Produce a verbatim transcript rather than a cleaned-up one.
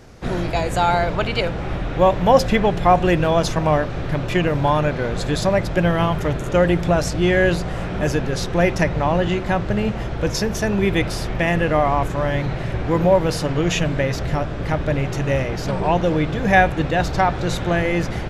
Who you guys are. What do you do? Well, most people probably know us from our computer monitors. ViewSonic's been around for thirty plus years as a display technology company, but since then we've expanded our offering. We're more of a solution-based co company today. So although we do have the desktop displays